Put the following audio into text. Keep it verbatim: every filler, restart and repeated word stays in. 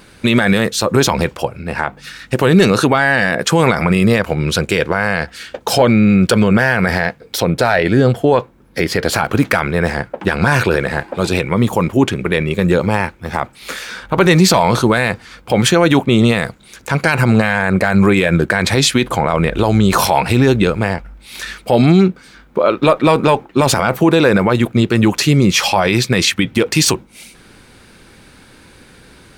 นี่มาด้วยด้วยสองเหตุผลนะครับเหตุผลที่หนึ่งก็คือว่าช่วงหลังมานี้เนี่ยผมสังเกตว่าคนจำนวนมากนะฮะสนใจเรื่องพวกไอ้เศรษฐศาสตร์พฤติกรรมเนี่ยนะฮะอย่างมากเลยนะฮะเราจะเห็นว่ามีคนพูดถึงประเด็นนี้กันเยอะมากนะครับแล้วประเด็นที่สองก็คือว่าผมเชื่อว่ายุคนี้เนี่ยทั้งการทำงานการเรียนหรือการใช้ชีวิตของเราเนี่ยเรามีของให้เลือกเยอะมากผมเราเราเราเราสามารถพูดได้เลยนะว่ายุคนี้เป็นยุคที่มี choice ในชีวิตเยอะที่สุด